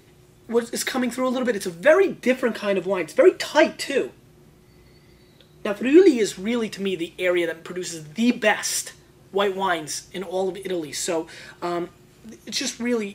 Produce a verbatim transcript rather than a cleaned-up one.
what is coming through a little bit. It's a very different kind of wine. It's very tight too. Now Friuli is really, to me, the area that produces the best white wines in all of Italy. So um, it's just really